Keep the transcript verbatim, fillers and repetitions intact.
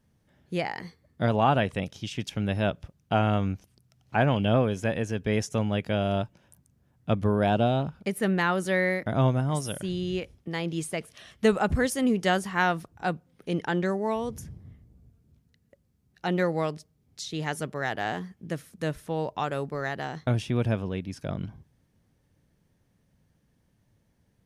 Yeah. Or a lot, I think. He shoots from the hip. Um, I don't know. Is that is it based on like a a Beretta? It's a Mauser. Or, oh, Mauser. C ninety-six. The a person who does have a in Underworld. Underworld, she has a Beretta, the the full auto Beretta. Oh, she would have a lady's gun.